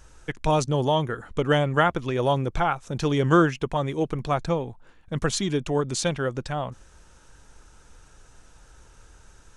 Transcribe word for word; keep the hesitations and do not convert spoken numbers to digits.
Dick paused no longer, but ran rapidly along the path until he emerged upon the open plateau and proceeded toward the center of the town.